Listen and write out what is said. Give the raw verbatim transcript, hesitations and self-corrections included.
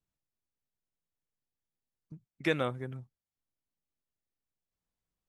Genau, genau.